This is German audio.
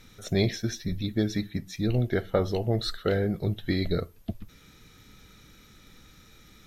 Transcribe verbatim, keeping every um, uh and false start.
Als nächstes die Diversifizierung der Versorgungsquellen und Wege.